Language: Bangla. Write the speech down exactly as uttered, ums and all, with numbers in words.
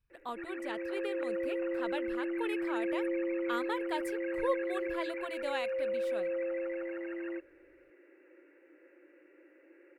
অটোর যাত্রীদের মধ্যে খাবার ভাগ করে খাওয়াটা আমার কাছে খুব মন ভালো করে দেওয়া একটা বিষয়।